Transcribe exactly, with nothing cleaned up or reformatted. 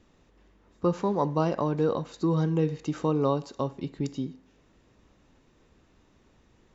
perform a buy order of two hundred fifty four lots of equity